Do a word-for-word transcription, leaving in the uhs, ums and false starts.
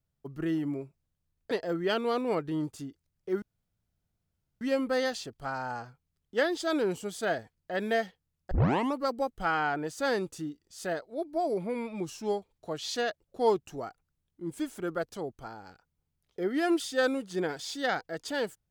Obere yi mu, ne awia no ano ɔden nti, ewiem bɛyɛ hye paa. Yɛnhyɛ ne nso sɛ ɛnɛ no bɛbɔ paa ne sɛ nti sɛ wobɔ wo ho musuo kɔhyɛ kootu a mfifire bɛtew paa. Ewiem hye no gyina hye a ɛkyɛn